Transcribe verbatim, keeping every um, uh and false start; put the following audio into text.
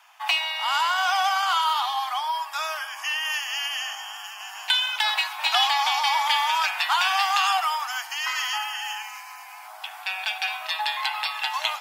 out on the hill, Lord, out on the hill.